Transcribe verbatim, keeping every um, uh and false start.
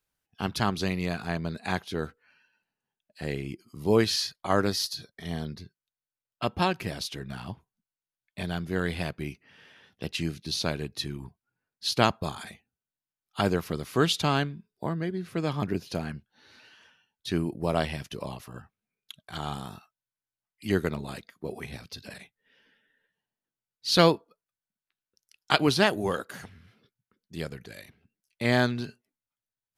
I'm Tom Zania. I am an actor, a voice artist, and a podcaster now. And I'm very happy that you've decided to stop by, either for the first time or maybe for the hundredth time, to what I have to offer. Uh, you're going to like what we have today. So I was at work the other day, and